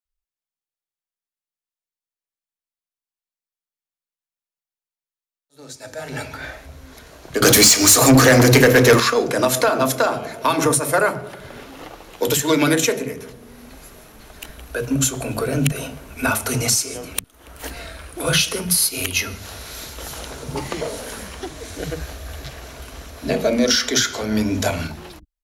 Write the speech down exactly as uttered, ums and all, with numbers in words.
Neperlenk. Bet visi mūsų konkurentai tik apie tai ir šaukia. Nafta, nafta, amžiaus afera. O tu siūlai man ir čia tylėti. Bet mūsų konkurentai naftoj nesėdi. O aš ten sėdžiu. Nepamiršk iš ko mintam.